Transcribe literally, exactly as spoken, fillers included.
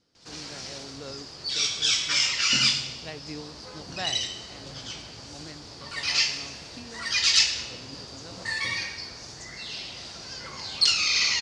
vonden wij heel leuk. Wij wilden nog bij. En op het moment dat we hadden een kwartier, dan moet het dan wel.